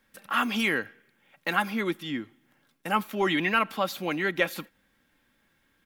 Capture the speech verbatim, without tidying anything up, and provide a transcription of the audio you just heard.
I'm here, and I'm here with you, and I'm for you, and you're not a plus one, you're a guest of